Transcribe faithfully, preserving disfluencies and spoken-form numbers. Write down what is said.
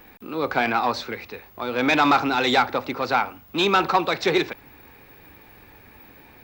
Nur keine Ausflüchte. Eure Männer machen alle Jagd auf die Korsaren. Niemand kommt euch zu Hilfe.